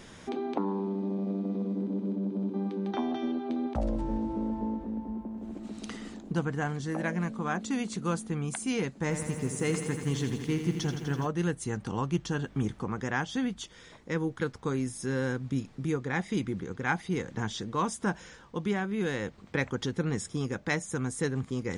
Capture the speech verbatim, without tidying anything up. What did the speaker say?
Dobar dan, Dragana Kovačević, gost emisije, pesnik, esejista, književni kritičar, prevodilac i antologičar Mirko Magarašević. Evo ukratko iz bi, biografije i bibliografije našeg gosta. Objavio je preko četrnaest knjiga pesama, sedam knjiga